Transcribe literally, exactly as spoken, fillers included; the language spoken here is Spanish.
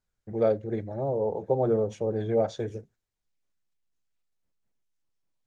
del turismo, ¿no? ¿O, o cómo lo sobrellevas eso?